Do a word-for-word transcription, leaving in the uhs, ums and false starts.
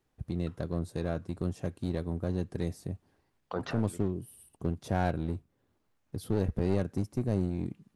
Spinetta, con Cerati, con Shakira, con Calle trece, con Charlie. Su, con Charlie. Es su despedida artística y